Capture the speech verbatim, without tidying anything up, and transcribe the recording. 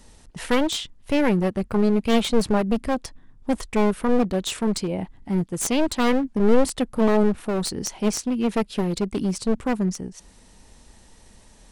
The French, fearing that their communications might be cut, withdrew from the Dutch frontier, and at the same time the Münster colonial forces hastily evacuated the eastern provinces.